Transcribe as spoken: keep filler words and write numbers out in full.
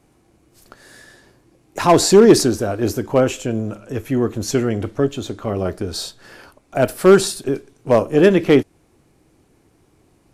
How serious is that is the question if you were considering to purchase a car like this. At first, it, well, it indicates